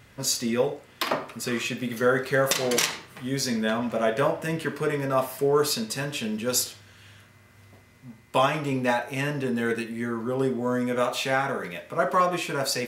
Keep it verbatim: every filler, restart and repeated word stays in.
steel, and so you should be very careful using them, but I don't think you're putting enough force and tension just binding that end in there that you're really worrying about shattering it. But I probably should have safety